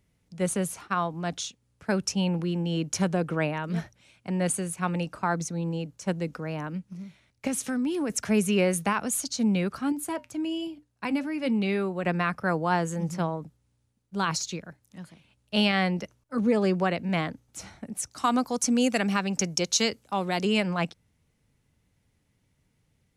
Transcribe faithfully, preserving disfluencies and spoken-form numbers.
this is how much protein we need to the gram, yeah. and this is how many carbs we need to the gram. Because mm-hmm. for me, what's crazy is that was such a new concept to me. I never even knew what a macro was mm-hmm. until last year. Okay. And really what it meant. It's comical to me that I'm having to ditch it already and like